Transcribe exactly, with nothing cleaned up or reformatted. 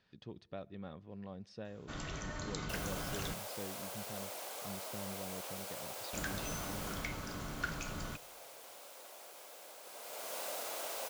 You talked about the amount of online sales, what you guys doing, so you can kind of understand why we're trying to get that distribution.